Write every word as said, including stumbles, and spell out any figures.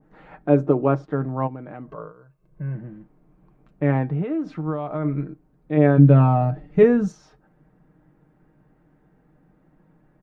as the Western Roman Emperor. Mm-hmm. And his um, and uh, his